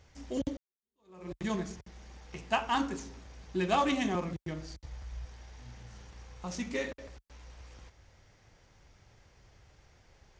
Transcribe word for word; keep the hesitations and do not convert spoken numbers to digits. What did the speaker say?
un de las religiones, está antes, le da origen a las religiones. Así que